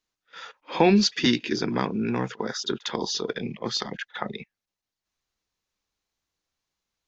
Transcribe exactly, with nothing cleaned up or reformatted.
Holmes Peak is a mountain northwest of Tulsa in Osage County.